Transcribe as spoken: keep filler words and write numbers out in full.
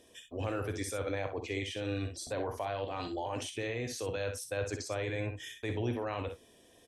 one hundred fifty-seven applications that were filed on launch day. So that's that's exciting. They believe around